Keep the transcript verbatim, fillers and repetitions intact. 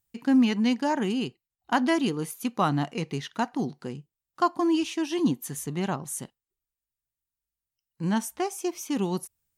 Медной горы одарила Степана этой шкатулкой. Как он еще жениться собирался? Настасья в сиротстве